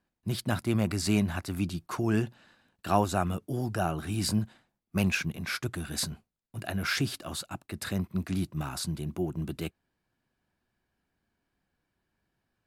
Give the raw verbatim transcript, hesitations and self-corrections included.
nicht nachdem er gesehen hatte, wie die Kul, grausame Urgal-Riesen, Menschen in Stücke rissen und eine Schicht aus abgetrennten Gliedmaßen den Boden bedeckt.